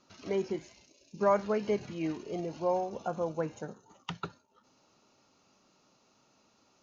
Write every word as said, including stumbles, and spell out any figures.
made his Broadway debut in the role of a waiter.